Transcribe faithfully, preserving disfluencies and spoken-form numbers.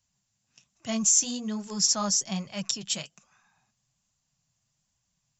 Pansy, Novosource and Accucheck.